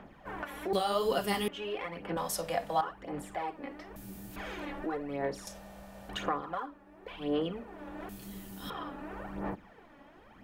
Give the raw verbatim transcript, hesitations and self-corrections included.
flow of energy, and it can also get blocked and stagnant. When there's trauma, pain, um,